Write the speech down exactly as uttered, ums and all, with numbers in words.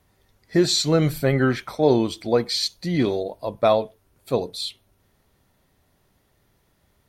His slim fingers closed like steel about Philip's.